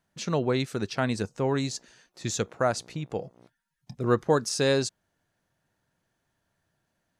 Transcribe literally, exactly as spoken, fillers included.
intentional way for the Chinese authorities to suppress people. The report says